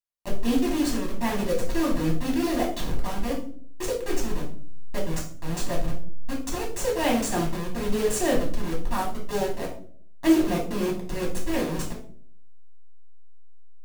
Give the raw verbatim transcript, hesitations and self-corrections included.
Introducing the candidate's children into the election content is a pretty one, but Mister Constable. It takes away something from the assertive part of warfare, and it makes me into experience